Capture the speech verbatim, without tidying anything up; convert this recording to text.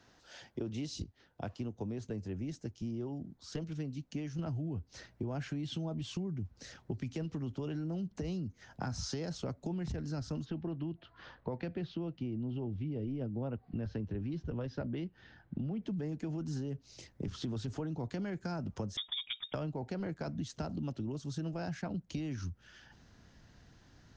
Eu disse aqui no começo da entrevista que eu sempre vendi queijo na rua. Eu acho isso um absurdo. O pequeno produtor, ele não tem acesso à comercialização do seu produto. Qualquer pessoa que nos ouvir aí agora nessa entrevista vai saber muito bem o que eu vou dizer. Se você for em qualquer mercado, pode ser em qualquer mercado do estado do Mato Grosso, você não vai achar um queijo